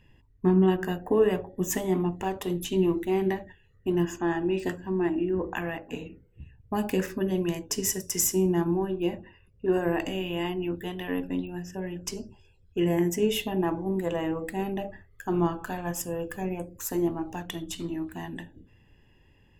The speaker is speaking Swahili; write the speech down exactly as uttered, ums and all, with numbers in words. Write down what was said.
Mamlaka kuu ya kukusanya mapato nchini Uganda inafahamika kama U R A. Mwaka elfu moja mia tisa tisini na moja U R A, yaani Uganda Revenue Authority, ilianzishwa na bunge la Uganda kama wakala wa serikali ya kukusanya mapato nchini Uganda.